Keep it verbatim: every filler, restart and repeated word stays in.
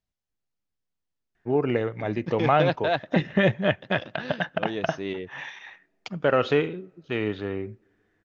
Burle, maldito manco. Oye, sí. Pero sí, sí, sí.